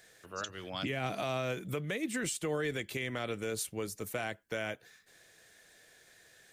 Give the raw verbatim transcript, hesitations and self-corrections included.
for everyone. Yeah, uh, the major story that came out of this was the fact that